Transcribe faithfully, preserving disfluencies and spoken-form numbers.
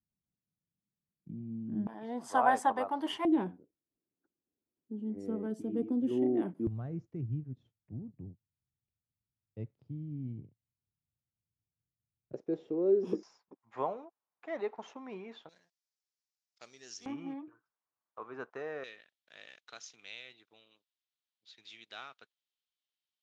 E A gente só vai vai saber acabar quando chegar. acontecendo. A gente só É, vai saber e, quando e o, chegar. e o mais terrível disso tudo é que as pessoas vão querer consumir isso, né? Famílias ricas, Uhum. talvez até é, classe média, vão se endividar para